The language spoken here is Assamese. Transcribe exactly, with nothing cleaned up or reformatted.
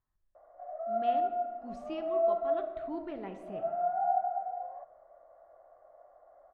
মেম, কুচিয়ে মোৰ কপালত থু পেলাইছে।